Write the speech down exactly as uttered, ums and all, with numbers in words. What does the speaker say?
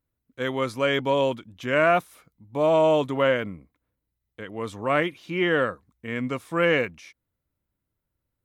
It was labeled Jeff Baldwin. It was right here in the fridge.